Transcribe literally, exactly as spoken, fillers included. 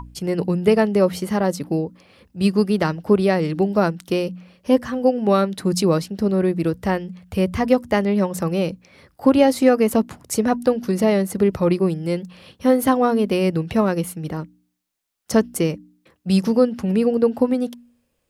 지는 온데간데 없이 사라지고 미국이 남코리아, 일본과 함께 핵 항공모함 조지 워싱턴호를 비롯한 대타격단을 형성해 코리아 수역에서 북침 합동 군사연습을 벌이고 있는 현 상황에 대해 논평하겠습니다. 첫째, 미국은 북미 공동 커뮤니케이션